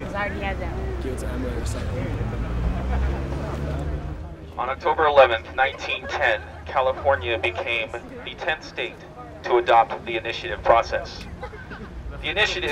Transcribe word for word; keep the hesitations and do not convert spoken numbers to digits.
On October eleventh, nineteen ten, California became the tenth state to adopt the initiative process. The initiative